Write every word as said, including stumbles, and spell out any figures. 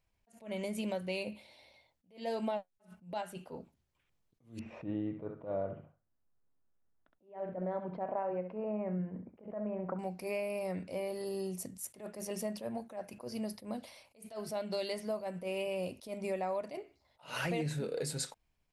ponen encima de, de lo más básico. Uy, sí, total. Y ahorita me da mucha rabia que, mm, que también como que el, creo que es el Centro Democrático, si no estoy mal, está usando el eslogan de quien dio la orden, Ay, pero eso, eso es.